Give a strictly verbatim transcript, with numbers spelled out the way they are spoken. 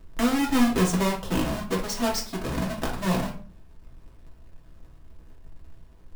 Ellen found Isabel King with his housekeeper at home.